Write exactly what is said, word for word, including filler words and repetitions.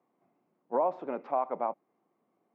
We're also going to talk about